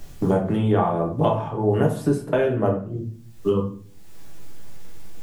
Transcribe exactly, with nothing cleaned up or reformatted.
مبنية على البحر ونفس ستايل مبني.